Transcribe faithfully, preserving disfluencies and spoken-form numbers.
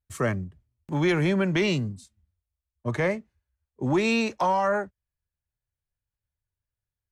friend. We are human beings, okay? We are